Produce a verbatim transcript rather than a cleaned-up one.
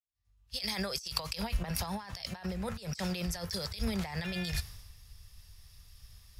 Hiện Hà Nội chỉ có kế hoạch bắn pháo hoa tại ba mươi mốt điểm trong đêm giao thừa Tết Nguyên đán năm hai nghìn